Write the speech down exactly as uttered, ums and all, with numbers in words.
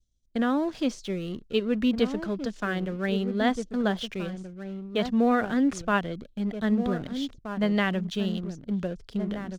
In all history it would be difficult to find a reign less illustrious, yet more unspotted and unblemished, than that of James in both kingdoms.